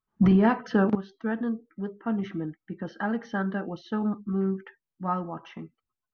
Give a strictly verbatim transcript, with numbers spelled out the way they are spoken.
The actor was threatened with punishment because Alexander was so moved while watching.